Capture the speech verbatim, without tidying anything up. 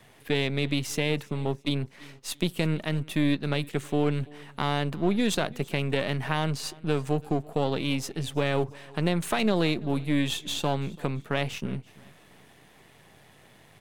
uh, maybe said when we've been speaking into the microphone, and we'll use that to kind of enhance the vocal qualities as well. And then finally we'll use some compression.